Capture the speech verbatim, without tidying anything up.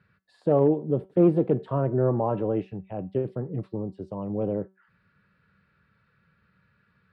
So the phasic and tonic neuromodulation had different influences on whether